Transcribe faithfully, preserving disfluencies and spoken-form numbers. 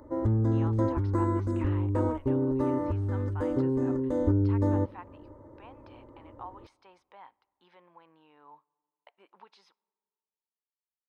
He also talks about this guy. I want to know who he is. He's some scientist, though. Talks about the fact that you bend it and it always stays bent, even when you... Which is